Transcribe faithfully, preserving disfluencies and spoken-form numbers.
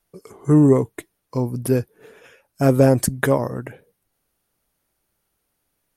Hurok of the avant-garde.